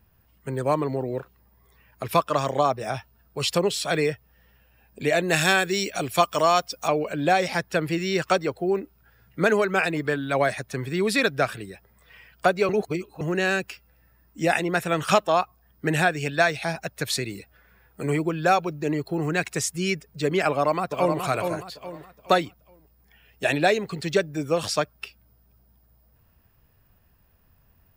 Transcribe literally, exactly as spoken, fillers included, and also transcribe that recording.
من نظام المرور الفقرة الرابعة، وش تنص عليه؟ لأن هذه الفقرات أو اللائحة التنفيذية قد يكون من هو المعني باللوائح التنفيذية؟ وزير الداخلية. قد يكون هناك يعني مثلا خطأ من هذه اللائحة التفسيرية، أنه يقول لابد أن يكون هناك تسديد جميع الغرامات أو المخالفات. طيب يعني لا يمكن تجدد رخصك